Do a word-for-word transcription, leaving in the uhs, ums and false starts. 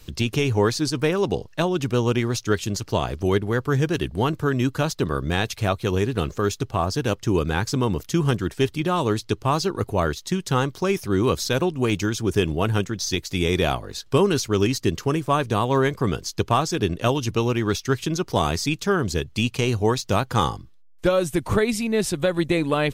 The D K horse is available. Eligibility restrictions apply. Void where prohibited. One per new customer. Match calculated on first deposit up to a maximum of two hundred fifty dollars. Deposit requires two-time playthrough of settled wagers within one hundred sixty-eight hours. Bonus released in twenty-five dollars increments. Deposit and eligibility restrictions apply. See terms at d k horse dot com. Does the craziness of everyday life